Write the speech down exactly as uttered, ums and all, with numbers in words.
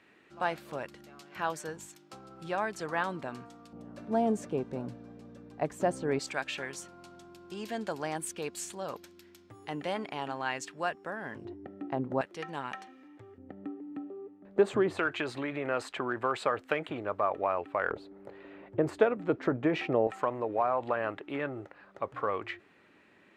By foot, houses, yards around them, landscaping, accessory structures, even the landscape slope, and then analyzed what burned and what did not. This research is leading us to reverse our thinking about wildfires. Instead of the traditional from the wildland in approach,